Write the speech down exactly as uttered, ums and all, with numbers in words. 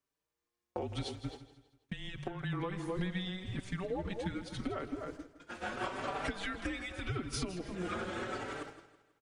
I'll just be a part of your life. Maybe if you don't want me to, that's too bad. Because you're paying me to do it, so...